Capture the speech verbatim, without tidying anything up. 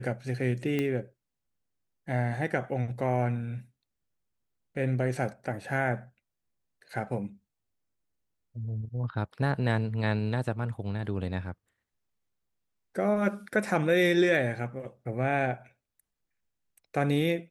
กับ security แบบอ่าให้กับองค์กรเป็นบริษัทต่างชาติครับผมโอ้ครับน่างานงานน่าจะมั่นคงน่าดูเลยนะครับก็ก็ทำได้เรื่อยๆครับแบบว่าตอนนี้